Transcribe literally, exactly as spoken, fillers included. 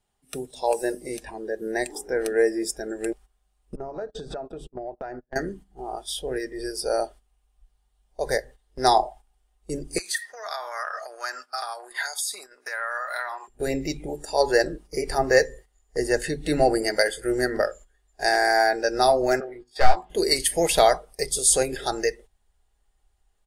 two thousand eight hundred. Next, the resistance. Now let's jump to small time frame. Uh, sorry, this is uh okay. Now in H four hour, when uh, we have seen there are around twenty-two thousand eight hundred is a fifty moving averages, remember. And now when we jump to H four chart, it's showing one hundred.